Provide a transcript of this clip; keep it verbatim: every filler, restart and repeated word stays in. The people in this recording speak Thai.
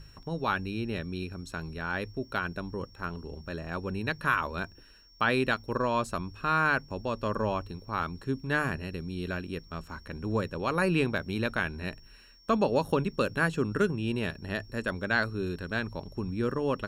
เมื่อวานนี้เนี่ยมีคำสั่งย้ายผู้การตำรวจทางหลวงไปแล้ววันนี้นักข่าวอะไปดักรอสัมภาษณ์ผบตรถึงความคืบหน้านะเดี๋ยวมีรายละเอียดมาฝากกันด้วยแต่ว่าไล่เรียงแบบนี้แล้วกันฮะต้องบอกว่าคนที่เปิดหน้าชนเรื่องนี้เนี่ยนะฮะถ้าจำกันได้ก็คือทางด้านของคุณวิโรจน์